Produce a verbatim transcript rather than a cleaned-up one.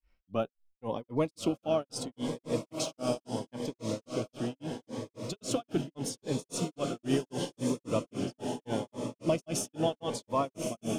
But you know, I went so far as to eat an extra for Captain America three, just so I could be on set and see what a real Hollywood production is. You know, my, my not not survived my